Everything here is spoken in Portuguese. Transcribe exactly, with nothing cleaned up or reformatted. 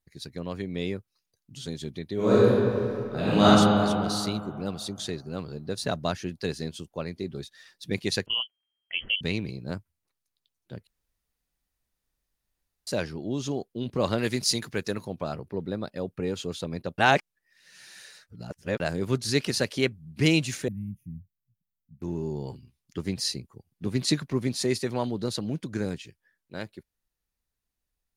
Aqui, isso aqui é o nove vírgula cinco, duzentos e oitenta e oito. Aí no máximo, mais umas cinco gramas, cinco, seis gramas. Ele deve ser abaixo de trezentos e quarenta e dois. Se bem que esse aqui é bem em mim, né? Tá aqui. Sérgio, uso um ProRunner vinte e cinco, pretendo comprar. O problema é o preço, o orçamento da... Eu vou dizer que esse aqui é bem diferente do, do vinte e cinco. Do vinte e cinco para o vinte e seis teve uma mudança muito grande, né? Que